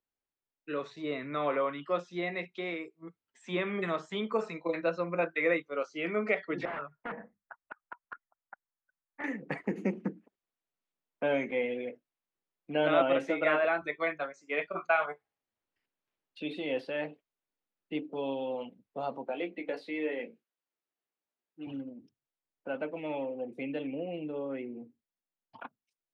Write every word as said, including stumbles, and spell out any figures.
Los cien, no, lo único cien es que cien menos cinco, cincuenta sombras de Grey, pero cien nunca he escuchado. Okay. No, no, no, pero sigue trata... adelante, cuéntame, si quieres contame. Sí, sí, ese es tipo post-apocalíptica, así de... Mm, trata como del fin del mundo y